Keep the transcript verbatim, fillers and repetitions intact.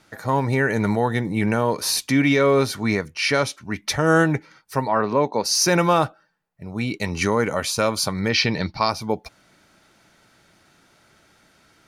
Back home here in the Morgan You Know studios, we have just returned from our local cinema, and we enjoyed ourselves some Mission Impossible.